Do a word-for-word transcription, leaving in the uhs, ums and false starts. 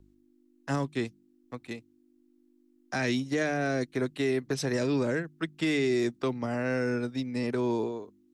Ah, ok, ok. Ahí ya creo que empezaría a dudar porque tomar dinero